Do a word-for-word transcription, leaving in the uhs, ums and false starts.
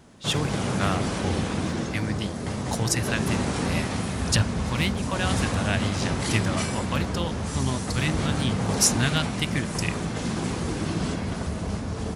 商品がこう エムディー 構成されているので、じゃあこれにこれ合わせたらいいじゃんっていうのが割とそのトレンドにこうつながってくるという